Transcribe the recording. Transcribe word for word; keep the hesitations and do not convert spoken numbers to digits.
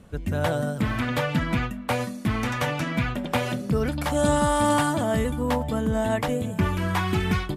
dhulka igu balaadhe